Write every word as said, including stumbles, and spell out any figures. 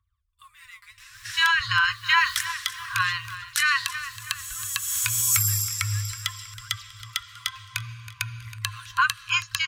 अब इस